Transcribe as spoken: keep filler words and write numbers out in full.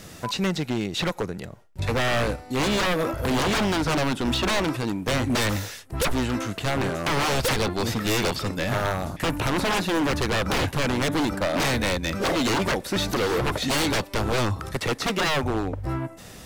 친해지기 싫었거든요. 제가 예의, 예의 없는 사람을 좀 싫어하는 편인데 네. 기분이 좀 불쾌하네요. 아, 제가 무슨 예의가 없었나요? 아, 그 방송하시는 거 제가 모니터링 해보니까 네네네. 예의가 없으시더라고요. 혹시 예의가 없다고요? 재채기하고